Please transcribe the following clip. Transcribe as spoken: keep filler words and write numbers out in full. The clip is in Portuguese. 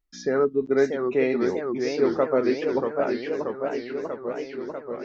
Cena do Grand Canyon e seu cavalete cortado.